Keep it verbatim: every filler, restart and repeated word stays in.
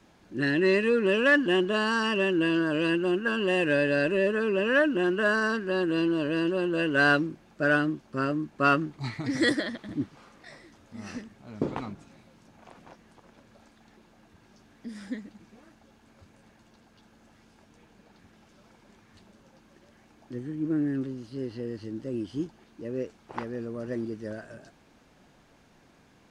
Pam, pam, pam. Ja, det er spennende. Les autres qui m'ont enregistré ce centre ici, il y avait, il y avait le voisin qui était là,